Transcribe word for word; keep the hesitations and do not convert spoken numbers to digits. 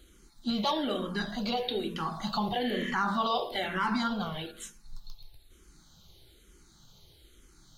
Il download è gratuito e comprende il tavolo The Arabian Nights.